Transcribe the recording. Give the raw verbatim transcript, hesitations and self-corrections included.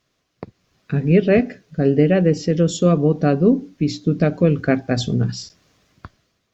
Agirrek galdera deserosoa bota du piztutako elkartasunaz.